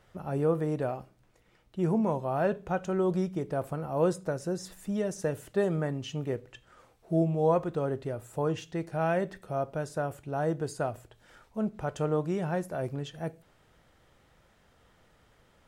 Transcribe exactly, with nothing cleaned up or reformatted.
Ayurveda. Die Humoralpathologie geht davon aus, dass es vier Säfte im Menschen gibt. Humor bedeutet ja Feuchtigkeit, Körpersaft, Leibessaft. Und Pathologie heißt eigentlich Erkrankung.